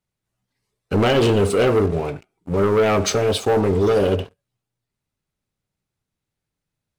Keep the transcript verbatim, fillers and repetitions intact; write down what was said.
Imagine if everyone went around transforming lead